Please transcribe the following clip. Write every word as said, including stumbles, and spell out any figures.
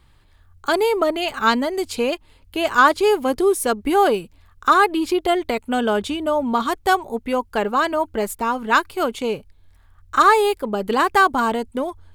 અને મને આનંદ છે કે આજે વધુ સભ્યોએ આ ડિજિટલ ટેક્નોલોજીનો મહત્તમ ઉપયોગ કરવાનો પ્રસ્તાવ રાખ્યો છે. આ એક બદલાતા ભારતનું